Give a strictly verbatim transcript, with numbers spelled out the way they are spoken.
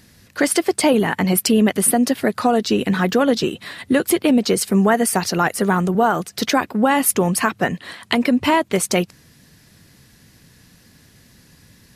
Christopher Taylor and his team at the Centre for Ecology and Hydrology looked at images from weather satellites around the world to track where storms happen and compared this data